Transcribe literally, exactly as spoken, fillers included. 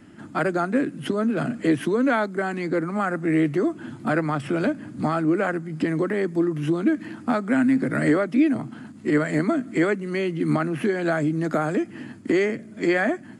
අර ගඳ සුවඳ දාන. ඒ සුවඳ ආග්‍රහණය කරනවා අර ප්‍රේතයෝ අර මස් වල මාළු වල අර පිච්චෙනකොට ඒ පුලුටු සුවඳ ආග්‍රහණය කරනවා. ඒවා තියෙනවා. ඒවා එම ඒවා මේ මිනිස්සු වෙලා ඉන්න කාලේ ඒ ඒ අය